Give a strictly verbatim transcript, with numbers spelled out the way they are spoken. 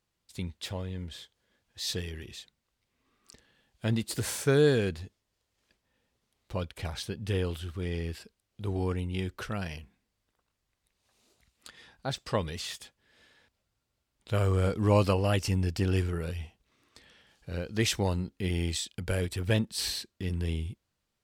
Times series, and it's the third podcast that deals with the war in Ukraine. As promised, though uh, rather late in the delivery, uh, this one is about events in the